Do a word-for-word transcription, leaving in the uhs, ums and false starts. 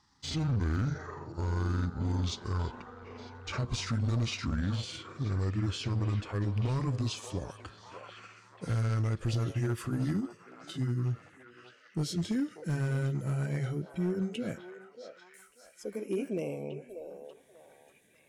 Sunday, I was at Tapestry Ministries, and I did a sermon entitled Not of This Flock. And I present it here for you to listen to, and I hope you enjoy it. So good evening.